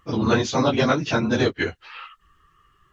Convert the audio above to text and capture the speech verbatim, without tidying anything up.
Bunlar insanlar genelde kendileri yapıyor.